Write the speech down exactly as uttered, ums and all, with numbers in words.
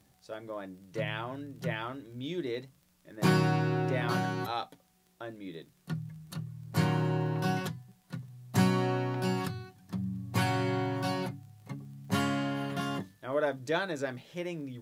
So I'm going down, down, muted, and then down, up, unmuted. Now what I've done is I'm hitting the